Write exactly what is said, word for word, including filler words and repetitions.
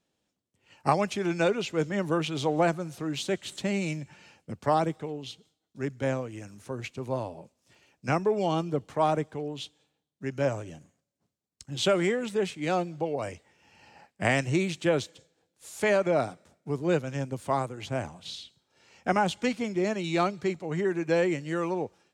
I want you to notice with me in verses eleven through sixteen, the prodigal's rebellion, first of all. Number one, the prodigal's rebellion. And so here's this young boy, and he's just fed up with living in the Father's house. Am I speaking to any young people here today, and you're a little